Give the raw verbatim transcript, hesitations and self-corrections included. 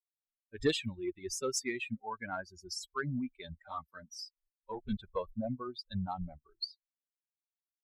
Additionally, the association organizes a spring weekend conference open to both members and non-members.